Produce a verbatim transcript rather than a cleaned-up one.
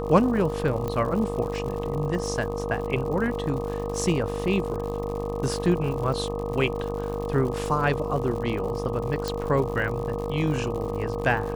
One-reel films are unfortunate in this sense that in order to see a favorite, the student must wait through five other reels of a mixed program that usually is bad.